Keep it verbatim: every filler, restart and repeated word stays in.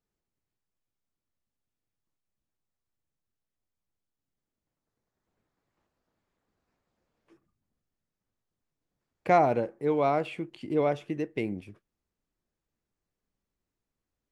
Cara, eu acho que eu acho que depende.